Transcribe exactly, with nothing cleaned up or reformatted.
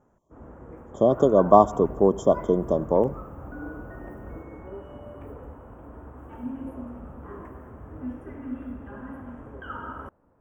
Can I take a bus to Po Chiak Keng Temple?